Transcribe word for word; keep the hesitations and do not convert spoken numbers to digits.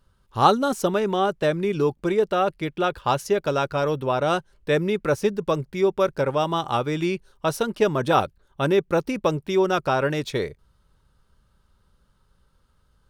હાલના સમયમાં, તેમની લોકપ્રિયતા કેટલાક હાસ્ય કલાકારો દ્વારા તેમની પ્રસિદ્ધ પંક્તિઓ પર કરવામાં આવેલી અસંખ્ય મજાક અને પ્રતિપંક્તિઓના કારણે છે.